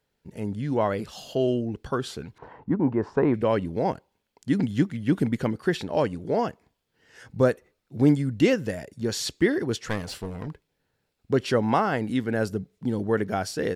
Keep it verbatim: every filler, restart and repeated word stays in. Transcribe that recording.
and you are a whole person, you can get saved all you want. You can, you can, you can become a Christian all you want. But when you did that, your spirit was transformed, but your mind, even as the, you know, word of God says,